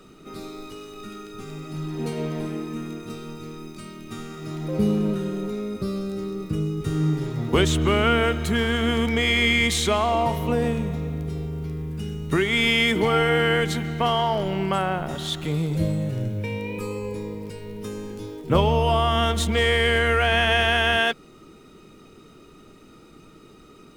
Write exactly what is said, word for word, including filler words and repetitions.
Whisper to me softly, breathe words upon my skin. No one's near and